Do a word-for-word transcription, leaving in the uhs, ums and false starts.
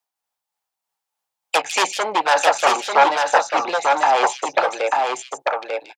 Existen diversas soluciones posibles a este problema. A este problema.